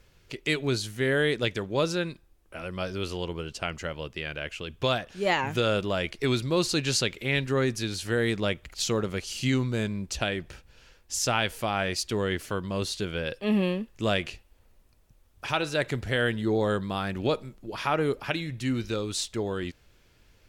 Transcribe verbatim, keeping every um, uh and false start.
it was very like there wasn't. There, might, there was a little bit of time travel at the end, actually, but yeah, the like it was mostly just like androids. It was very like sort of a human type sci-fi story for most of it. Mm-hmm. Like, how does that compare in your mind? What, how do how do you do those stories?